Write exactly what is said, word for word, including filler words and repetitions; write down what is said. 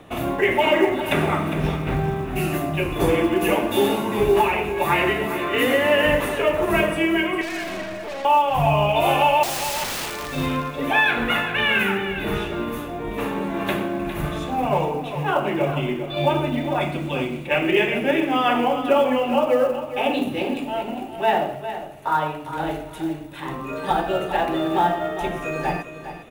Before you come, just play with your voodoo white fighting. It's so crazy little game. Oh. So, tell me, Ducky, what would you like to play? Can be anything. I won't tell your mother. Anything? Well, I'd like to pat, puddle, paddle, mud, tips to the back.